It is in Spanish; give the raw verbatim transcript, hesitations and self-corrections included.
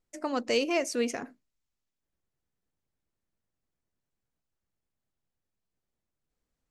como te dije, Suiza.